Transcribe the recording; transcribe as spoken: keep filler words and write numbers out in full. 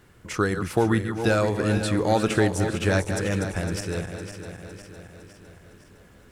trade before we delve into all the trades that the Jackets and the Pens did.